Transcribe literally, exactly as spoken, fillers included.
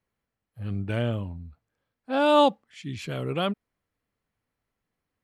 and down. "Help!" she shouted. "I'm